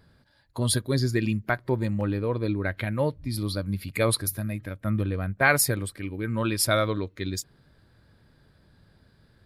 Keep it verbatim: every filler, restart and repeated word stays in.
consecuencias del impacto demoledor del huracán Otis, los damnificados que están ahí tratando de levantarse, a los que el gobierno no les ha dado lo que les